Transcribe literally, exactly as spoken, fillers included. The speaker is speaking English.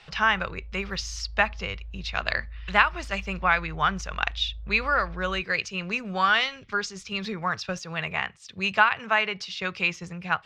time, but we, they respected each other. That was, I think, why we won so much. We were a really great team. We won versus teams we weren't supposed to win against. We got invited to showcases in Cal-